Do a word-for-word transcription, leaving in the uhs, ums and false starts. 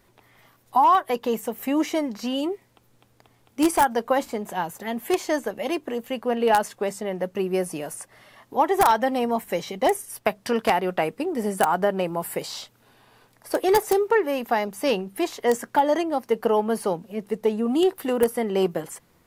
or a case of fusion gene? These are the questions asked, and fish is a very frequently asked question in the previous years. What is the other name of fish? It is spectral karyotyping. This is the other name of fish. So in a simple way, if I am saying fish is coloring of the chromosome with the unique fluorescent labels,